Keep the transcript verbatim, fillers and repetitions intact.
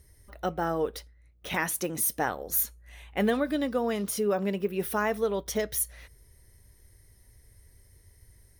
about casting spells. And then we're going to go into, I'm going to give you five little tips